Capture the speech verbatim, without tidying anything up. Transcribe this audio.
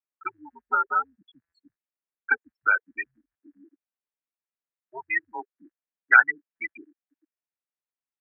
kırmızılardan ikincisi, kaçış mertebesini istiyoruz. Bu bir nokta, yani bir görüştür.